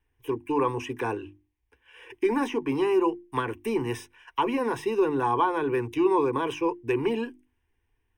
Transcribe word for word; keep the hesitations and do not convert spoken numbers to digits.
estructura musical. Ignacio Piñeiro Martínez había nacido en La Habana el veintiuno de marzo de mil